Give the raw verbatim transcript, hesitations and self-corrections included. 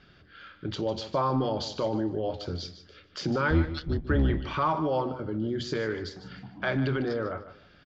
and towards far more stormy waters. Tonight, we bring you part one of a new series, End of an Era,